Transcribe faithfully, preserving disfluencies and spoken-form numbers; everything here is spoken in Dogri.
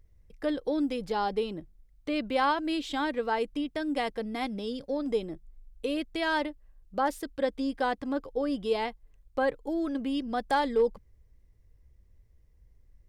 घलहोंदे जा दे न ते ब्याह् म्हेशां रवायती ढंगै कन्नै नेईं होंदे न एह् तेहार बस प्रतीकात्मक होई गेआ ऐ पर हून बी मता लोक